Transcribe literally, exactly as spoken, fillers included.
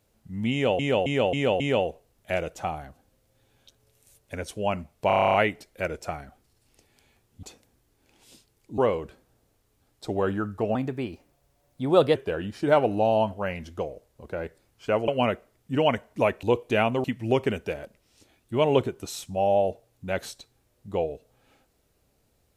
meal, meal, meal, meal, meal at a time. And it's one bite at a time. Road to where you're going to be. You will get there. You should have a long range goal. Okay. You should have, don't want to, you don't want to like look down there, keep looking at that. You want to look at the small next goal.